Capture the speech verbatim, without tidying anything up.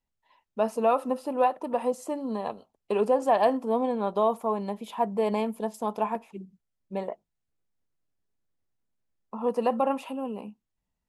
بس لو في نفس الوقت بحس ان الاوتيل على الاقل انت ضامن النظافه وان مفيش حد نايم في نفس مطرحك في من هو الاوتيلات بره مش حلوه ولا ايه؟